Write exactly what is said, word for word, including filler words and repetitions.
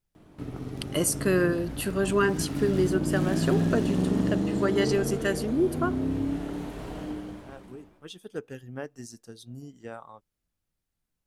Est-ce que tu rejoins un petit peu mes observations ou pas du tout? T'as pu voyager aux États-Unis, toi? Ah oui, moi j'ai fait le périmètre des États-Unis il y a